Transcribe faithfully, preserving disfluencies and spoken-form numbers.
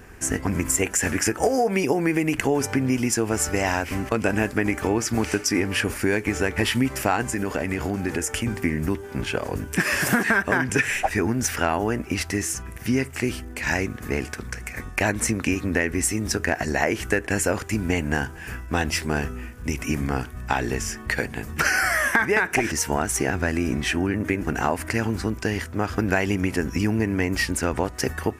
Und mit sechs habe ich gesagt, Omi, Omi, wenn ich groß bin, will ich sowas werden. Und dann hat meine Großmutter zu ihrem Chauffeur gesagt, Herr Schmidt, fahren Sie noch eine Runde, das Kind will Nutten schauen. Und für uns Frauen ist das wirklich kein Weltuntergang. Ganz im Gegenteil, wir sind sogar erleichtert, dass auch die Männer manchmal nicht immer alles können. Wirklich. Das weiß ich auch, weil ich in Schulen bin und Aufklärungsunterricht mache und weil ich mit jungen Menschen so eine WhatsApp-Gruppe